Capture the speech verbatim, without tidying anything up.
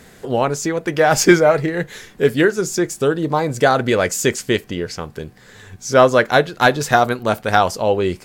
Want to see what the gas is out here? If yours is six thirty, mine's got to be like six fifty or something. So I was like, I just, I just haven't left the house all week.